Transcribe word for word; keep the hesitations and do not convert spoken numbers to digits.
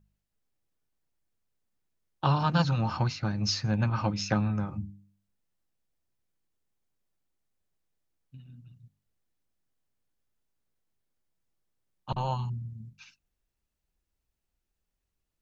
啊，那种我好喜欢吃的，那个好香的。嗯，哦，